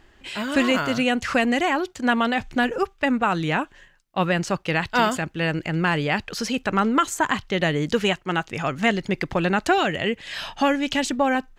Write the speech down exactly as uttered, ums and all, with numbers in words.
Ah. För lite rent generellt, när man öppnar upp en balja av en sockerärt, till ja. exempel en, en märgärt, och så hittar man massa ärtor där i, då vet man att vi har väldigt mycket pollinatörer. Har vi kanske bara